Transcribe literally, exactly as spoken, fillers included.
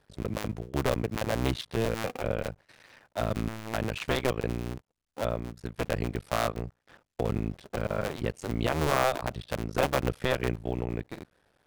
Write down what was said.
also mit meinem Bruder, mit meiner Nichte, äh, ähm, meiner Schwägerin ähm, sind wir dahin gefahren. Und äh, jetzt im Januar hatte ich dann selber eine Ferienwohnung, eine